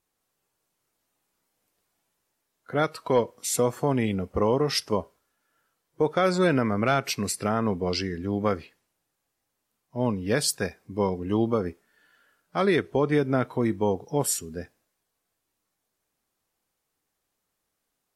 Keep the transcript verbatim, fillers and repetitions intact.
Kratko, Sofonijino proroštvo pokazuje nam mračnu stranu Božije ljubavi. On jeste Bog ljubavi, ali je podjednako i Bog osude.